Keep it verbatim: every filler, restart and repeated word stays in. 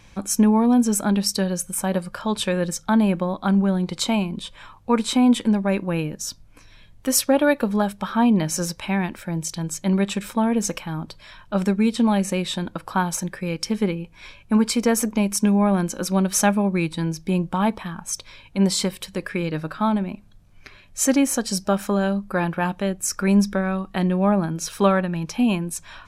New Orleans is understood as the site of a culture that is unable, unwilling to change, or to change in the right ways. This rhetoric of left-behindness is apparent, for instance, in Richard Florida's account of the regionalization of class and creativity, in which he designates New Orleans as one of several regions being bypassed in the shift to the creative economy. Cities such as Buffalo, Grand Rapids, Greensboro, and New Orleans, Florida maintains,